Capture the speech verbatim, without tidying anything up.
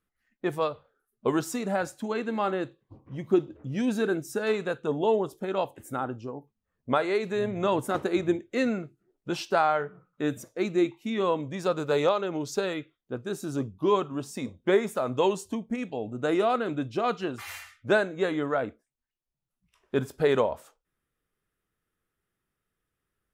If a, a receipt has two eidim on it, you could use it and say that the loan was paid off. It's not a joke. My eidim, no, it's not the eidim in the shtar. It's eidei kiyum. These are the dayanim who say that this is a good receipt. Based on those two people, the dayanim, the judges, then, yeah, you're right. It's paid off.